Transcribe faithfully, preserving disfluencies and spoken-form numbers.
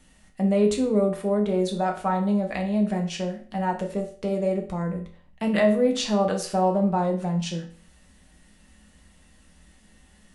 And they two rode four days without finding of any adventure, and at the fifth day they departed, and every each held as fell them by adventure.